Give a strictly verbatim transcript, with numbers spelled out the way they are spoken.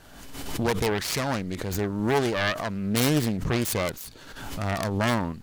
what they were showing, because there really are amazing presets uh, alone.